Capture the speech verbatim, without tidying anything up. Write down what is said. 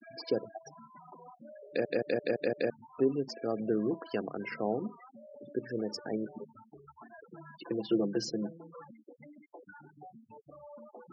Er, er, er, er, er, er will jetzt gerade The Requiem anschauen. Ich bin schon jetzt eigentlich, ich bin jetzt sogar ein bisschen